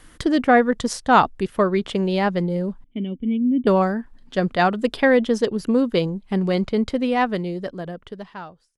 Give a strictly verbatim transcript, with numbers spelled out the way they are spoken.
to the driver to stop before reaching the avenue, and opening the door, jumped out of the carriage as it was moving and went into the avenue that led up to the house.